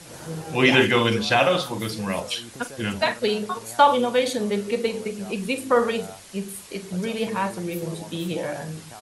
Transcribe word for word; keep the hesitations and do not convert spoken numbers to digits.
We'll either go in the shadows, we'll go somewhere else. You know? Exactly. You can't stop innovation. They, they, they exist for a reason. It's, it really has a reason to be here. And